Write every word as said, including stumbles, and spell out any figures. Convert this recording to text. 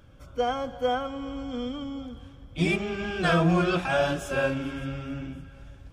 إنه الحسن